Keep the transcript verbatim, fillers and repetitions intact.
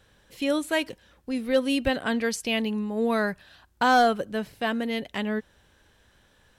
Feels like we've really been understanding more of the feminine energy